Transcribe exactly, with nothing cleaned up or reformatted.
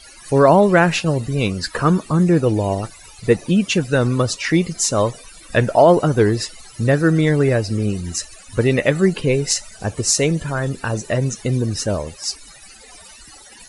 For all rational beings come under the law that each of them must treat itself and all others never merely as means, but in every case at the same time as ends in themselves.